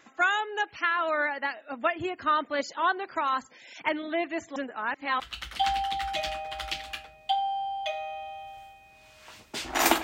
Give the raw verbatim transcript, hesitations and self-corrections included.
from the power that of what he accomplished on the cross and live this life.